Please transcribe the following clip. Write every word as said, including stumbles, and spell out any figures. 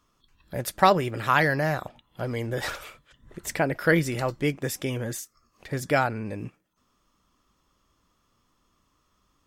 It's probably even higher now. I mean, the, it's kind of crazy how big this game has has gotten. And